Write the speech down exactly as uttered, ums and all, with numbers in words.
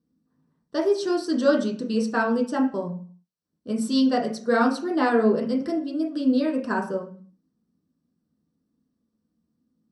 That he chose Sujoji to be his family temple, and seeing that its grounds were narrow and inconveniently near the castle,